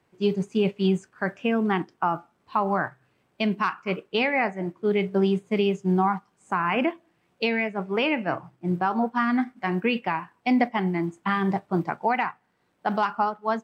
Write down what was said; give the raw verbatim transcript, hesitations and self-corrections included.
due to C F E's curtailment of power. Impacted areas included Belize City's north side, areas of Ladyville in Belmopan, Dangrica, Independence, and Punta Gorda. The blackout was